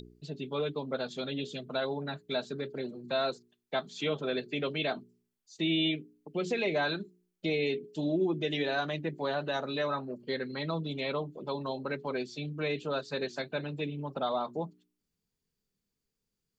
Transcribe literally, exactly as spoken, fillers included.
ese tipo de conversaciones, yo siempre hago unas clases de preguntas capciosas del estilo, mira, si fuese legal que tú deliberadamente puedas darle a una mujer menos dinero que a un hombre por el simple hecho de hacer exactamente el mismo trabajo,